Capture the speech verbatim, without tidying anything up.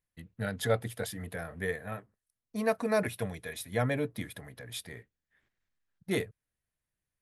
な違ってきたし、みたいなので、あいなくなる人もいたりして、辞めるっていう人もいたりして、で、